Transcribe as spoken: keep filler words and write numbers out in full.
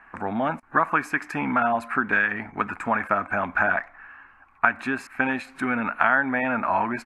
several months, roughly sixteen miles per day with the twenty-five pound pack. I just finished doing an Ironman in August